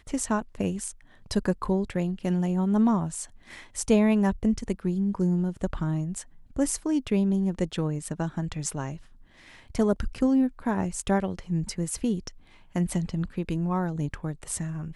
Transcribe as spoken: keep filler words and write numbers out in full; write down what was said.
wiped his hot face, took a cool drink, and lay on the moss, staring up into the green gloom of the pines, blissfully dreaming of the joys of a hunter's life, till a peculiar cry startled him to his feet and sent him creeping warily toward the sound.